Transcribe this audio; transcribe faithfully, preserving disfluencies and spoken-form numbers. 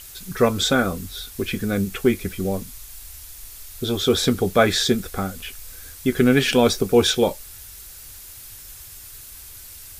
drum sounds, which you can then tweak if you want. There's also a simple bass synth patch. You can initialize the voice slot